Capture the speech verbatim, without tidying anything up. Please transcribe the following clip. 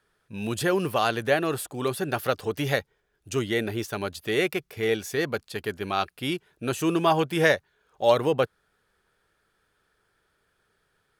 مجھے ان والدین اور اسکولوں سے نفرت ہوتی ہے جو یہ نہیں سمجھتے کہ کھیل سے بچے کے دماغ کی نشوونما ہوتی ہے اور وہ بچ